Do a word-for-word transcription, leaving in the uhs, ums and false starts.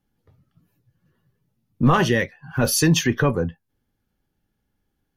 Majek has since recovered.